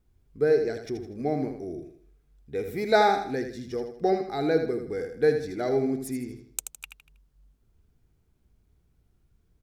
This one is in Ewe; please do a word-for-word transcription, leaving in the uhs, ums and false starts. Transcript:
be yeatso ʋumɔ me o. Ɖevi la le dzidzɔ kpɔm ale gbegbe ɖe dzilawo ŋuti.